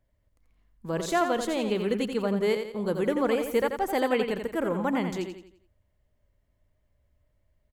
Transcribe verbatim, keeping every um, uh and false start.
வருஷா வருஷம் எங்க விடுதிக்கு வந்து உங்க விடுமுறையை சிறப்பா செலவழிக்கிறதுக்கு ரொம்ப நன்றி.